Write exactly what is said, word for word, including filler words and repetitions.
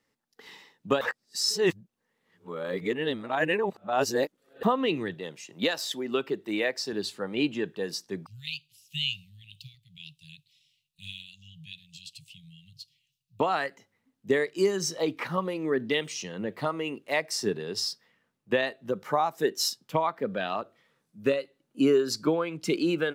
But we're getting right into it. Coming redemption. Yes, we look at the Exodus from Egypt as the great thing. We're going to talk about that uh, a little bit in just a few moments. But there is a coming redemption, a coming Exodus that the prophets talk about that is going to even